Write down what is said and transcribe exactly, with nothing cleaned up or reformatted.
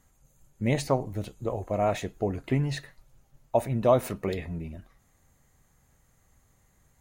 Meastal wurdt de operaasje poliklinisk of yn deiferpleaching dien.